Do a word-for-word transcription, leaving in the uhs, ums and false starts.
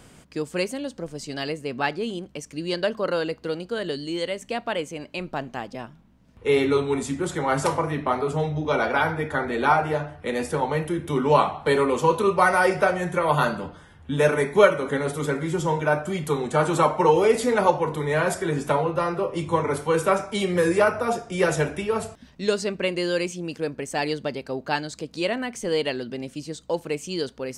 que ofrecen los profesionales de Valleín escribiendo al correo electrónico de los líderes que aparecen en pantalla. Eh, los municipios que más están participando son Bugalagrande, Candelaria en este momento y Tuluá, pero los otros van ahí también trabajando. Les recuerdo que nuestros servicios son gratuitos, muchachos, aprovechen las oportunidades que les estamos dando y con respuestas inmediatas y asertivas. Los emprendedores y microempresarios vallecaucanos que quieran acceder a los beneficios ofrecidos por esta